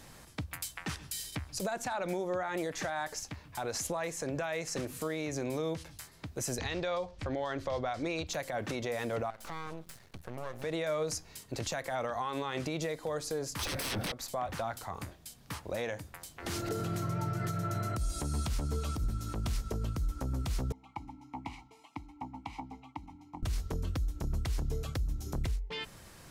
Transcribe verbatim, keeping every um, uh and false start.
So that's how to move around your tracks, how to slice and dice and freeze and loop. This is Endo. For more info about me, check out D J endo dot com. For more videos and to check out our online D J courses, check out HubSpot dot com. Later.